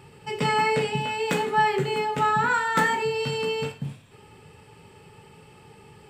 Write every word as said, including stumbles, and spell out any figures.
गए बनवारी,